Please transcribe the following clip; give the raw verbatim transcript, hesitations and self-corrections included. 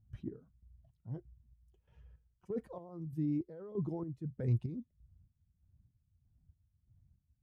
pure. All right. Click on the arrow going to banking.